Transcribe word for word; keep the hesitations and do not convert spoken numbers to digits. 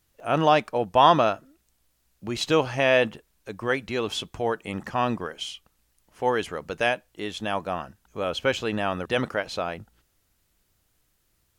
unlike Obama, we still had a great deal of support in Congress for Israel, but that is now gone, well, especially now on the Democrat side.